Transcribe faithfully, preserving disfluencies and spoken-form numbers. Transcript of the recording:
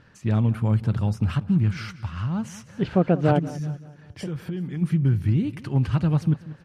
Jan und für euch da draußen, hatten wir Spaß? Ich wollte gerade sagen. Hat dieser Film irgendwie bewegt und hat er was mit